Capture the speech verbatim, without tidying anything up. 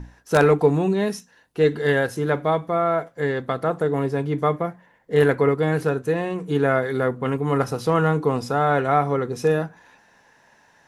O sea, lo común es que eh, así la papa, eh, patata, como dicen aquí, papa, eh, la colocan en el sartén y la, la ponen como la sazonan con sal, ajo, lo que sea.